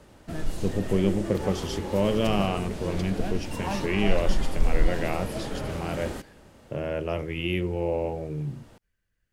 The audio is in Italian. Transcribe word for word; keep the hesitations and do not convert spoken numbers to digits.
Dopo poi dopo per qualsiasi cosa naturalmente poi ci penso io a sistemare i ragazzi, a sistemare eh, l'arrivo,